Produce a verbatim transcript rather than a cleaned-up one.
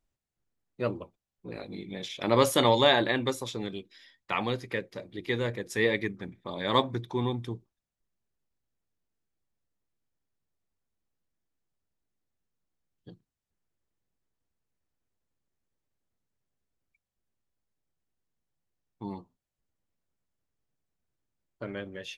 يلا. يعني ماشي، انا بس انا والله قلقان بس عشان التعاملات اللي كانت قبل كده كانت سيئة جدا، فيا رب تكونوا انتوا. مم. تمام ماشي.